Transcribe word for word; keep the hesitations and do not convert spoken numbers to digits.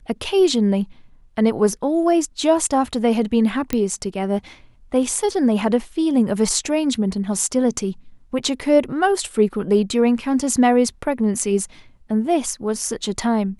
Occasionally, and it was always just after they had been happiest together, they suddenly had a feeling of estrangement and hostility, which occurred most frequently during Countess Mary's pregnancies, and this was such a time.